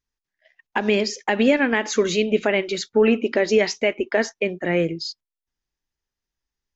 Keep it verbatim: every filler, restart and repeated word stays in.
A més, havien anat sorgint diferències polítiques i estètiques entre ells.